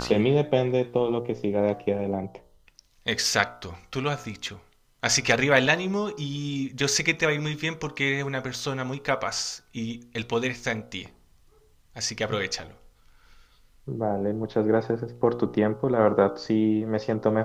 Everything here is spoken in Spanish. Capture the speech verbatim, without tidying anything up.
Sí. De mí depende todo lo que siga de aquí adelante. Exacto, tú lo has dicho. Así que arriba el ánimo y yo sé que te va a ir muy bien porque eres una persona muy capaz y el poder está en ti. Así que aprovéchalo. Vale, muchas gracias por tu tiempo. La verdad sí me siento mejor.